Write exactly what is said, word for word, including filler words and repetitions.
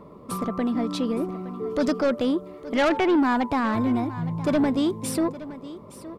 சிறப்பு நிகழ்ச்சியில் புதுக்கோட்டை ரோட்டரி மாவட்ட ஆளுநர் திருமதி சு